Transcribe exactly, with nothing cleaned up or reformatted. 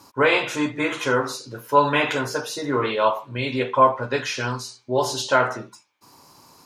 Raintree Pictures, the filmmaking subsidiary of MediaCorp Productions, was started.